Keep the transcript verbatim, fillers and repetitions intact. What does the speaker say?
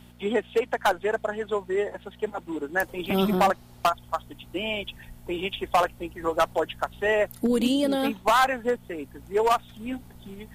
de receita caseira para resolver essas queimaduras, né? Tem gente uhum. que fala que faz pasta de dente, tem gente que fala que tem que jogar pó de café. Urina. Tem várias receitas. E eu afirmo que